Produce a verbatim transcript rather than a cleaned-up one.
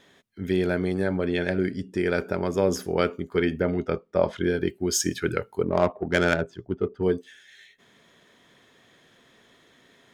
véleményem, vagy ilyen előítéletem az az volt, mikor így bemutatta a Friderikus így, hogy akkor na, akkor generációkutató, hogy